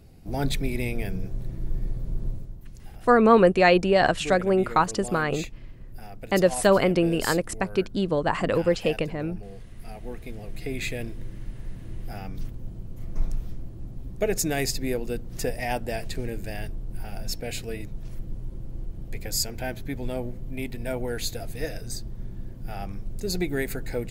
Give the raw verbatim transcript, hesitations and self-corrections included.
lunch meeting. And For a moment, the idea of struggling crossed his mind, uh, and of so ending the unexpected evil that had overtaken him. Normal, uh, working location. Um, but it's nice to be able to, to add that to an event, uh, especially because sometimes people know need to know where stuff is. Um, this would be great for coaches.